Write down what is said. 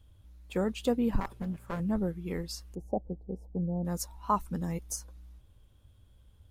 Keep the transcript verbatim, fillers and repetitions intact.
George W. Hoffman For a number of years, the separatists were known as Hoffmanites.